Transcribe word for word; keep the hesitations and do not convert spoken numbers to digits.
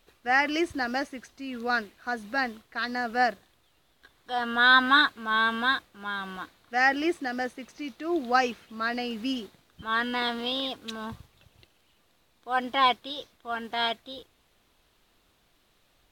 Word list number sixty-one. Husband, kanavar. Mama, mama, mama. Word list number sixty-two. Wife, manaivi. Manavi, mo. Pontati, pontati.